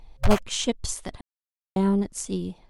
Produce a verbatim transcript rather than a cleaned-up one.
like ships that down at sea.